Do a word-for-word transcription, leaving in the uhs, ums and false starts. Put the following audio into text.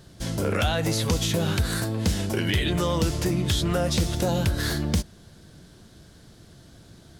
Радість в очах, вільно летиш, наче птах.